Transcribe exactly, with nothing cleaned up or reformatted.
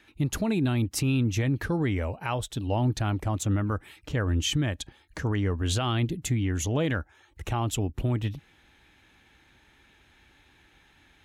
In twenty nineteen, Jen Carrillo ousted longtime councilmember Karen Schmidt. Carrillo resigned two years later. The council appointed